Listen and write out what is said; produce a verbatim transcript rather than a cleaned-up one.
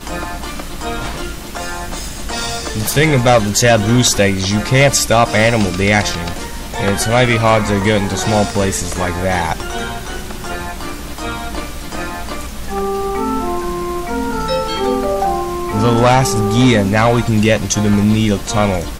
The thing about the taboo state is you can't stop animal dashing, and it might be hard to get into small places like that. The last gear, now we can get into the Manila Tunnel.